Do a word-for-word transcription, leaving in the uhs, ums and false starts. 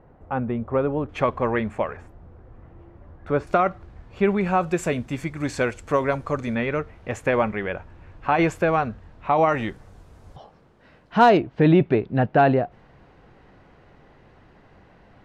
and the incredible Choco rainforest. To start, here we have the Scientific Research Program Coordinator, Esteban Rivera. Hi Esteban, how are you? Hi Felipe, Natalia.